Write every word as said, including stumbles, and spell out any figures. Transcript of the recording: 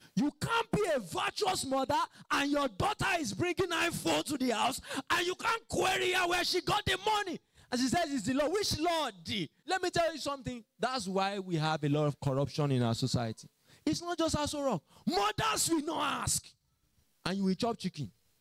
You can't be a virtuous mother and your daughter is bringing iPhone to the house and you can't query her where she got the money. And she says, it's the Lord. Which Lord? Let me tell you something. That's why we have a lot of corruption in our society. It's not just Aso Rock. Mothers will not ask. And you will chop chicken.